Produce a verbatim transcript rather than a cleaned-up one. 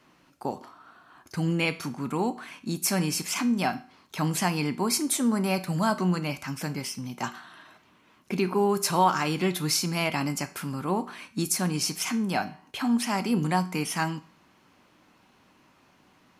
동네 북으로 이천이십삼 년 경상일보 신춘문예 동화부문에 당선됐습니다. 그리고 저 아이를 조심해라는 작품으로 이천이십삼 년 평사리 문학대상